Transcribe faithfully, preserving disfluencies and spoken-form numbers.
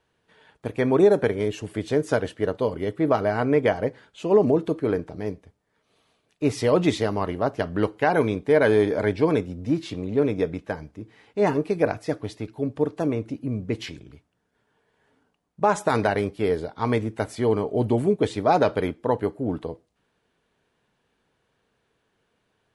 Perché morire per insufficienza respiratoria equivale a annegare solo molto più lentamente. E se oggi siamo arrivati a bloccare un'intera regione di dieci milioni di abitanti, è anche grazie a questi comportamenti imbecilli. Basta andare in chiesa, a meditazione o dovunque si vada per il proprio culto.